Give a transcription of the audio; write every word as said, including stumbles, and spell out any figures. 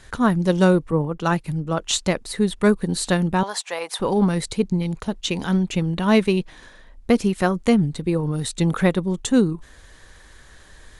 climbed the low, broad, lichen-blotched steps whose broken stone balustrades were almost hidden in clutching, untrimmed ivy, Betty felt them to be almost incredible too.